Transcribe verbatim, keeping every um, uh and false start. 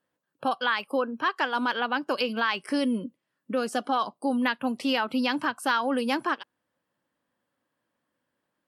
เพราะหลายคนพากันระมัดระวังตัวเองหลายขึ้นโดยเฉพาะกลุ่มนักท่องเที่ยวที่ยังพักเซาหรือยังพัก